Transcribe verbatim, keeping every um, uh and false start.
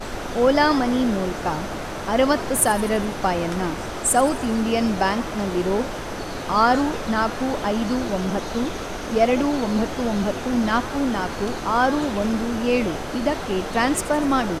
ಓಲಾ ಮನಿ ಮೂಲ್ಕ ಅರವತ್ತು ಸಾವಿರ ರೂಪಾಯನ್ನ ಸೌಥ್ ಇಂಡಿಯನ್ ಬ್ಯಾಂಕ್ ನಲ್ಲಿರೋ ಆರು ನಾಲ್ಕು ಐದು ಒಂಬತ್ತು ಎರಡು ಒಂಬತ್ತು ಒಂಬತ್ತು ನಾಲ್ಕು ನಾಲ್ಕು ಆರು ಒಂದು ಏಳು ಇದಕ್ಕೆ ಟ್ರಾನ್ಸ್‌ಫ಼ರ್ ಮಾಡು.